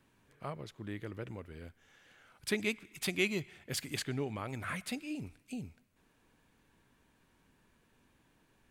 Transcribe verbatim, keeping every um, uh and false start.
arbejdskollega, eller hvad det måtte være. Og tænk ikke, tænk ikke jeg, skal, jeg skal nå mange. Nej, tænk en. en.